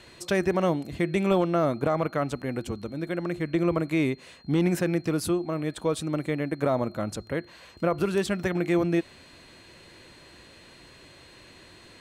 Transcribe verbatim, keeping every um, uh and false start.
First అయితే మనం హెడ్డింగ్లో ఉన్న గ్రామర్ కాన్సెప్ట్ ఏంటో చూద్దాం. ఎందుకంటే మనకి హెడ్డింగ్లో మనకి మీనింగ్స్ అన్నీ తెలుసు, మనం నేర్చుకోవాల్సింది మనకి ఏంటంటే గ్రామర్ కాన్సెప్ట్, రైట్? మీరు అబ్జర్వ్ చేసినట్టయితే మనకి ఏముంది,